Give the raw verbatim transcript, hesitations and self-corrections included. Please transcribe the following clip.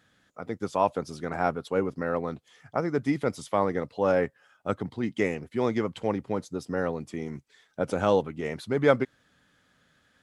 I think this offense is going to have its way with Maryland. I think the defense is finally going to play a complete game. If you only give up twenty points to this Maryland team, that's a hell of a game. So maybe I'm